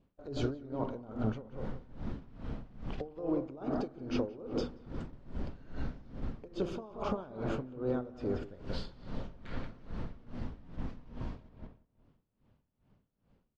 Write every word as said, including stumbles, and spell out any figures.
is really not in our control. Although we'd like to control it, it's a far cry from the reality of things.